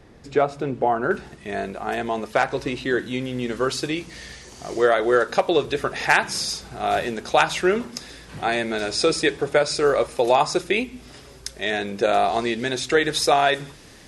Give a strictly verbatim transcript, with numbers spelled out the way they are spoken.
Justin Barnard, and I am on the faculty here at Union University, uh, where I wear a couple of different hats uh, in the classroom. I am an associate professor of philosophy, and uh, on the administrative side,